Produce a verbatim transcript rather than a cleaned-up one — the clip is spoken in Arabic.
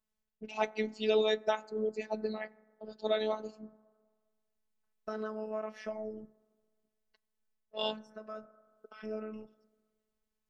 الحكم في لغاية تحت وفي حد معين ولا تراني واحدة أنا ما بعرف شعور. آه استبعد حيار